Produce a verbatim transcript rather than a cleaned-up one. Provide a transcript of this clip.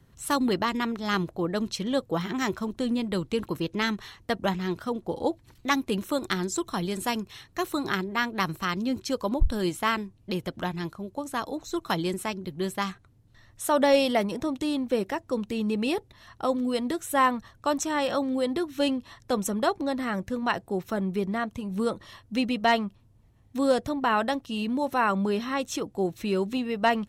Sau mười ba năm làm cổ đông chiến lược của hãng hàng không tư nhân đầu tiên của Việt Nam, Tập đoàn Hàng không của Úc đang tính phương án rút khỏi liên danh. Các phương án đang đàm phán nhưng chưa có mốc thời gian để Tập đoàn Hàng không Quốc gia Úc rút khỏi liên danh được đưa ra. Sau đây là những thông tin về các công ty niêm yết. Ông Nguyễn Đức Giang, con trai ông Nguyễn Đức Vinh, Tổng Giám đốc Ngân hàng Thương mại Cổ phần Việt Nam Thịnh Vượng vê pê Bank, vừa thông báo đăng ký mua vào mười hai triệu cổ phiếu vê pê Bank